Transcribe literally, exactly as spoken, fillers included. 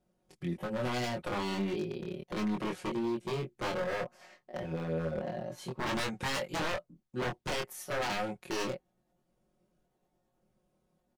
non è tra i, tra i miei preferiti, però eh, sicuramente io lo apprezzo anche